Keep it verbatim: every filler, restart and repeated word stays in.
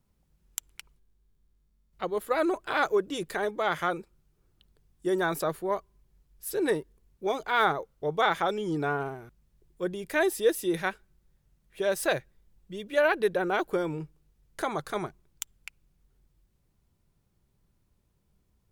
Abofra no a odii kan baa ha yɛ nyansafoɔ sene wɔn a wɔbaa ha no nyinaa. Odii kan siesie ha, hwɛɛ sɛ biribiara deda n'akwan mu kamakama.